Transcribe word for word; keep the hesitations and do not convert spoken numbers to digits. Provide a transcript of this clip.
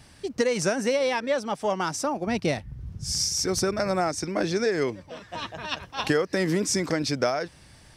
E três anos, e é a mesma formação? Como é que é? Se você não era nascido, imagina eu. Porque eu tenho vinte e cinco anos de idade.